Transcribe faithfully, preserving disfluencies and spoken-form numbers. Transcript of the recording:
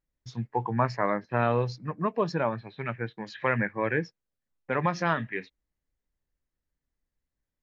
un poco más avanzados, no, no puedo ser avanzados, suena feo, es como si fueran mejores, pero más amplios.